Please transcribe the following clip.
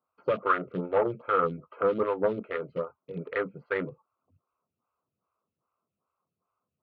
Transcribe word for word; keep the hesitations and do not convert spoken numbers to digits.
suffering from long-term terminal lung cancer and emphysema.